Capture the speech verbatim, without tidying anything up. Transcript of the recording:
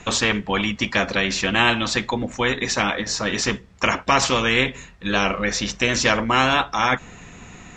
en política tradicional, no sé cómo fue esa, esa, ese traspaso de la resistencia armada a